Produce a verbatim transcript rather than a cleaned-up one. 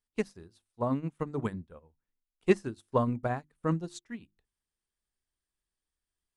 kisses flung from the window, kisses flung back from the street.